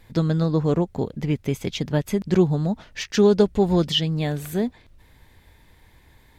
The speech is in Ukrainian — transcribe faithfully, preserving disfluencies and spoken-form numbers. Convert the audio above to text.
до минулого року, дві тисячі двадцять другому, щодо поводження з